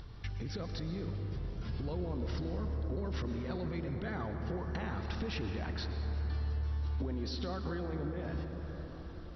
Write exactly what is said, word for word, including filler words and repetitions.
It's up to you. Low on the floor or from the elevated bow or aft fishing decks. When you start reeling them in,